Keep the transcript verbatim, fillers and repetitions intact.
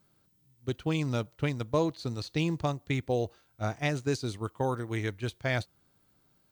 between the between the boats and the steampunk people, uh, as this is recorded, we have just passed